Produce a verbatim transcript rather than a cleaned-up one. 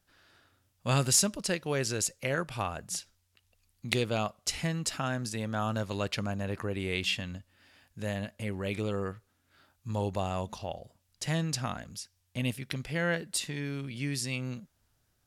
Well, the simple takeaway is this: AirPods give out ten times the amount of electromagnetic radiation than a regular mobile call. ten times. And if you compare it to using